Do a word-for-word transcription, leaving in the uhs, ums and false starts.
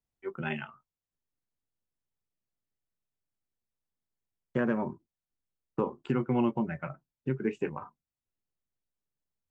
よくないな。いや、でも、そう、記録も残んないから、よくできてるわ。